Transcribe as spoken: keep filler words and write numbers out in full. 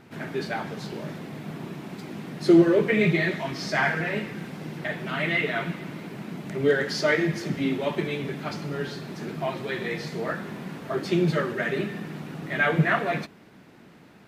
at this Apple store. So we're opening again on Saturday at nine A M and we're excited to be welcoming the customers to the Causeway Bay store. Our teams are ready, and I would now like to